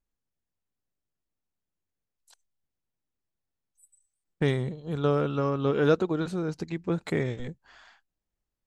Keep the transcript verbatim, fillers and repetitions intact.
Sí, y lo, lo- lo- el dato curioso de este equipo es que